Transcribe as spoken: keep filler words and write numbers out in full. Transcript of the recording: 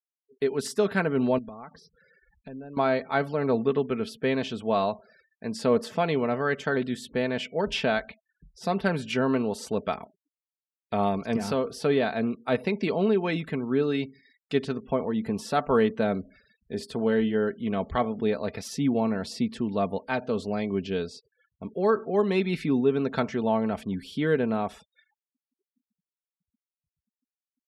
it was still kind of in one box. And then my I've learned a little bit of Spanish as well. And so it's funny, whenever I try to do Spanish or Czech, sometimes German will slip out. Um, and yeah. so, so yeah, and I think the only way you can really get to the point where you can separate them is to where you're, you know, probably at like a C one or a C two level at those languages. Um, or, or maybe if you live in the country long enough and you hear it enough,